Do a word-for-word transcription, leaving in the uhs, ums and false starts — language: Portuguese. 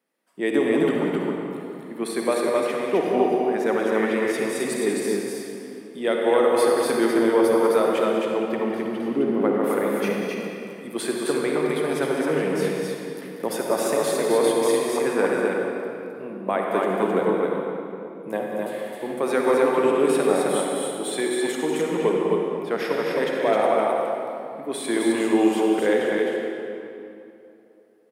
E aí deu muito, muito ruim. E você basicamente torrou reserva de emergência em seis meses. E agora você percebeu que o negócio não vai usar, não tem como ter futuro, ele não vai para frente. E você também não tem sua reserva de emergência. Então você está sem esse negócio e sem uma reserva. Um baita de um problema. Né? Vamos fazer agora outros dois cenários. Você buscou o dinheiro no banco, você achou um crédito barato e você usou o crédito